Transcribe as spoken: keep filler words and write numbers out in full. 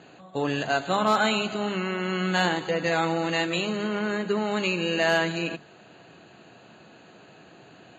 قل أفرأيتم ما تدعون من دون الله